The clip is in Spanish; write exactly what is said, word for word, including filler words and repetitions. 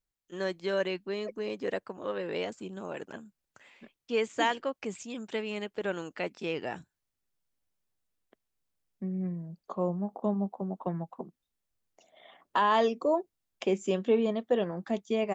No llore, güey, güey, llora como bebé, así no, ¿verdad? Que es algo que siempre viene pero nunca llega. Mm, ¿cómo, cómo, cómo, cómo, cómo? Algo que siempre viene pero nunca llega.